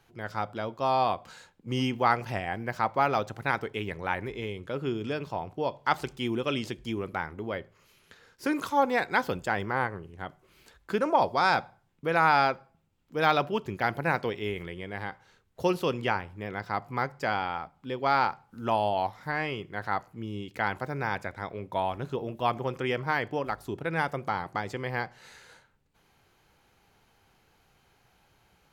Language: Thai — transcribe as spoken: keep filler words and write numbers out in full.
นะครับแล้วก็มีวางแผนนะครับว่าเราจะพัฒนาตัวเองอย่างไรนั่นเองก็คือเรื่องของพวก up skill แล้วก็ re skill ต่างๆด้วยซึ่งข้อเนี้ยน่าสนใจมากนี่ครับคือต้องบอกว่าเวลาเวลาเราพูดถึงการพัฒนาตัวเองอะไรเงี้ยนะฮะคนส่วนใหญ่เนี่ยนะครับมักจะเรียกว่ารอให้นะครับมีการพัฒนาจากทางองค์กรนั่นคือองค์กรเป็นคนเตรียมให้พวกหลักสูตรพัฒนาต่างๆไปใช่ไหมฮะ